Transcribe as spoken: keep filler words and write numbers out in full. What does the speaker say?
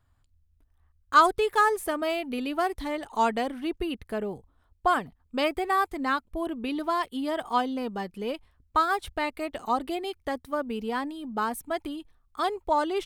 આવતીકાલ સમયે ડિલિવર થયેલ ઓર્ડર રીપીટ કરો પણ બૈદ્યનાથ નાગપુર બીલવા ઈયર ઓઈલને બદલે પાંચ પેકેટ ઓર્ગેનિક તત્ત્વ બિરયાની બાસમતી અનપોલિશ્ડ